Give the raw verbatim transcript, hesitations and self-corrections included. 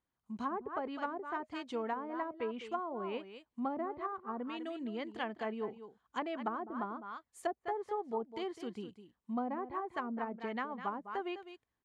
ભાટ પરિવાર સાથે જોડાયેલા પેશવાઓએ મરાઠા આર્મીનું નિયંત્રણ કર્યું અને બાદમાં સત્તરસો બોત્તેર સુધી મરાઠા સામ્રાજ્યના વાસ્તવિક